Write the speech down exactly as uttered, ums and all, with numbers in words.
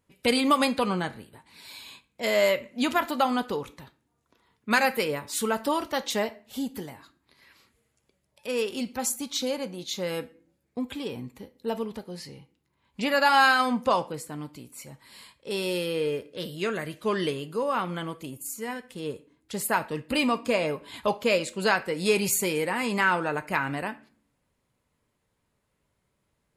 per il momento non arriva. Eh, io parto da una torta. Maratea, sulla torta c'è Hitler. E il pasticcere dice: un cliente l'ha voluta così. Gira da un po' questa notizia e, e io la ricollego a una notizia che c'è stato il primo ok, ok, scusate, ieri sera in aula alla Camera.